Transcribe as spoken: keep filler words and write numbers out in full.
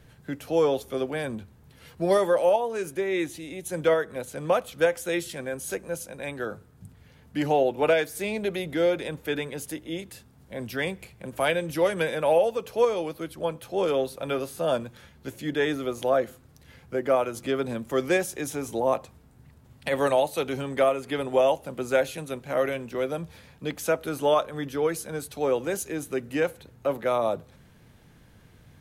who toils for the wind. Moreover, all his days he eats in darkness, and much vexation and sickness and anger. Behold, what I have seen to be good and fitting is to eat and drink and find enjoyment in all the toil with which one toils under the sun the few days of his life that God has given him. For this is his lot. Everyone also to whom God has given wealth and possessions and power to enjoy them, and accept his lot and rejoice in his toil. This is the gift of God.